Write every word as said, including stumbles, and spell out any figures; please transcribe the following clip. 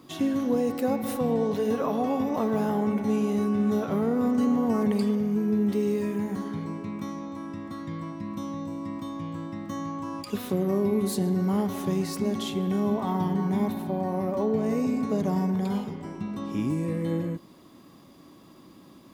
She'd wake up folded all around me in the early morning, dear. The furrows in my face let you know I'm not far away, but I'm not here.